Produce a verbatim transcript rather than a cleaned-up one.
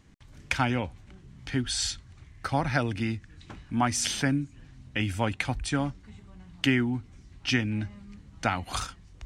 Caio, piws, corhelgi, maes llyn, ei foicotio, giw, gin, dawch.